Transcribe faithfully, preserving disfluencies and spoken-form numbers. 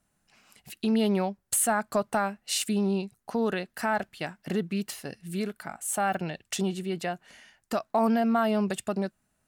W imieniu psa, kota, świni, kury, karpia, rybitwy, wilka, sarny czy niedźwiedzia, to one mają być podmiot,